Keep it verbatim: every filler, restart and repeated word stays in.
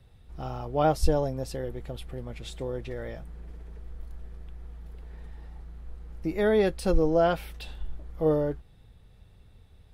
Uh, while sailing, this area becomes pretty much a storage area. The area to the left, or